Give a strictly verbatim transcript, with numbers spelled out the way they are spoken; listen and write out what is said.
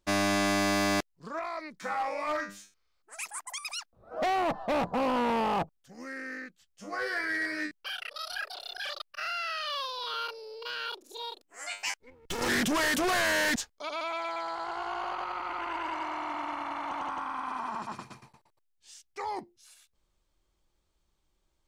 Run, cowards! Tweet, tweet! I am magic! Tweet, tweet, tweet! Ah! Stop!